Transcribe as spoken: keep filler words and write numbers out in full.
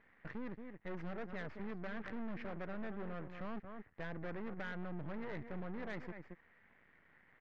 اخیر اظهاراتی از سوی برخی مشاوران دونالد ترامپ درباره برنامه‌های احتمالی رئیس